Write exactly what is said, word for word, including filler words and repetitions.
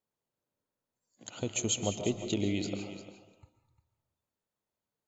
хочу смотреть телевизор